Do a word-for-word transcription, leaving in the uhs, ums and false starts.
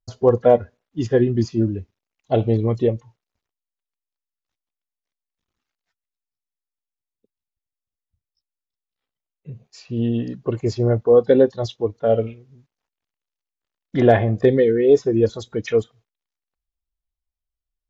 transportar y ser invisible al mismo tiempo. Sí, porque si me puedo teletransportar y la gente me ve, sería sospechoso.